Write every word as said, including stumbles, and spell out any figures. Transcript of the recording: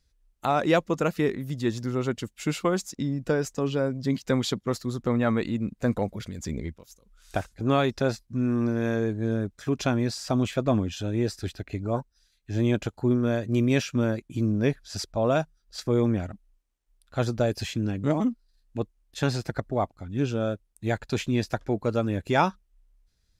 A ja potrafię widzieć dużo rzeczy w przyszłość i to jest to, że dzięki temu się po prostu uzupełniamy i ten konkurs między innymi powstał. Tak, no i to jest yy, kluczem jest samoświadomość, że jest coś takiego, że nie oczekujmy, nie mierzmy innych w zespole swoją miarą. Każdy daje coś innego, mhm. bo często jest taka pułapka, nie? Że jak ktoś nie jest tak poukładany jak ja,